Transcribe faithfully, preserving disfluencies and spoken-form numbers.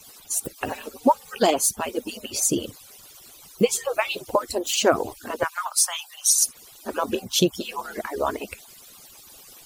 more or less by the B B C. This is a very important show, and I'm not saying this, I'm not being cheeky or ironic.